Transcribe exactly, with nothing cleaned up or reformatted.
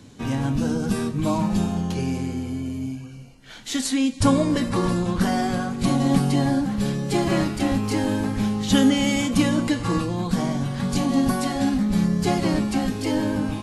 Viens me manquer, je suis tombé pour elle. Je n'ai Dieu que pour